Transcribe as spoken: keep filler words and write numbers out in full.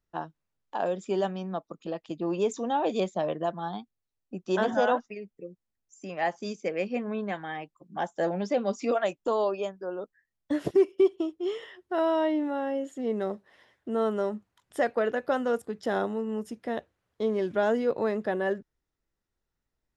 Ah, a ver si es la misma, porque la que yo vi es una belleza, ¿verdad, mae? Y tiene cero Ajá. filtro. Sí, así se ve genuina, mae, como hasta uno se emociona y todo viéndolo. Ay, mae, sí, no. No, no. ¿Se acuerda cuando escuchábamos música en el radio o en Canal